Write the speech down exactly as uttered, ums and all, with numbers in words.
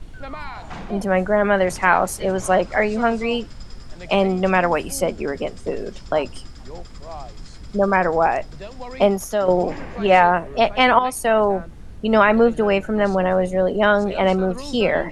into my grandmother's house, it was like, are you hungry? And no matter what you said, you were getting food. Like, no matter what. And so, yeah. And, and also, you know, I moved away from them when I was really young, and I moved here.